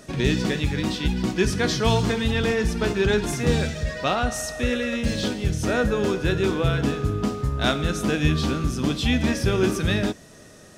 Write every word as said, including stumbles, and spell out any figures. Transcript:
Петька, не кричи, ты с кошелками не лезь поперед всех. Поспели вишни в саду дяди Вади, а вместо вишен звучит веселый смех.